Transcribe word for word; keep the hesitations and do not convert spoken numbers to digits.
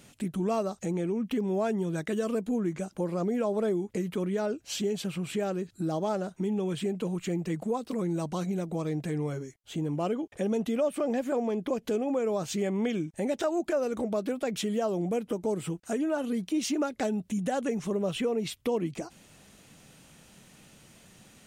titulada en el último año de aquella república por Ramiro Abreu, editorial Ciencias Sociales, La Habana, mil novecientos ochenta y cuatro, en la página cuarenta y nueve. Sin embargo, el mentiroso en jefe aumentó este número a cien mil. En esta búsqueda del compatriota exiliado Humberto Corso hay una riquísima cantidad de información histórica.